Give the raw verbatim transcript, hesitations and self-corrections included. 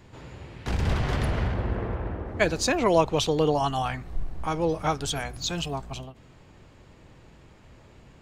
Okay, that sensor lock was a little annoying. I will have to say, the sensor lock was a little...